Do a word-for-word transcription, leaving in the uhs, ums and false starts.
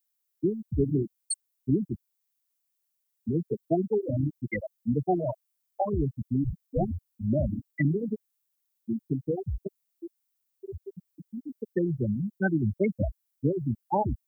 This is this is this is simple and together. The whole all you have to do is one one and then you control the things that you not even think of. There is all